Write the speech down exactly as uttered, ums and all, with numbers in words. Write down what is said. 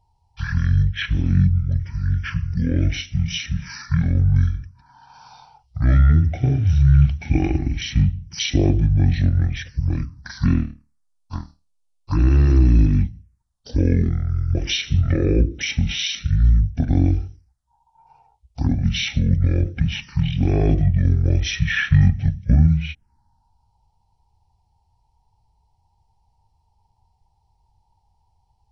Gente, aí muita gente gosta desse filme. Eu nunca vi, cara. Você sabe mais ou menos como é que é? É com uma sinopse assim pra, pra ver se eu dou uma pesquisada, dou uma assistida depois.